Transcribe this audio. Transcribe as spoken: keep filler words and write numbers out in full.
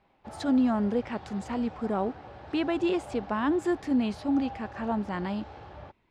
Smithsonian रैखाथुमसालिफोराव बेबायदि एसेबां जोथोनै संरैखा खालामजानाय